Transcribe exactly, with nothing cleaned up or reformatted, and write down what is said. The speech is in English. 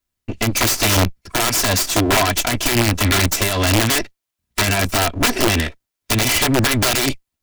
interesting process to watch. I came in at the very tail end of it, and I thought, wait a minute, did you have a big buddy